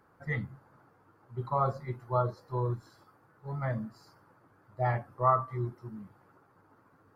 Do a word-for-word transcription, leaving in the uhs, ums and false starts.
thing, because it was those omens that brought you to me.